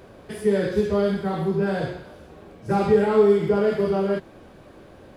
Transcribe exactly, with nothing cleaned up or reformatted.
Czy to N K W D zabierały ich daleko, daleko.